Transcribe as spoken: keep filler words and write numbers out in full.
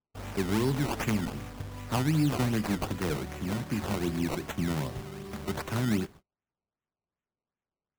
The world is changing. How we use energy today cannot be how we use it tomorrow. It's time we